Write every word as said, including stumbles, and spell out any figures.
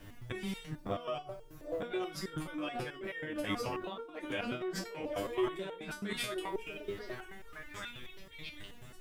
Uh, and I was gonna put like a parent face on like that. So, uh, yeah, make sure